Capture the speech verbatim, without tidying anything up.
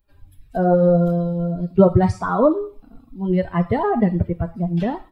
uh, dua belas tahun Munir ada dan berlipat ganda.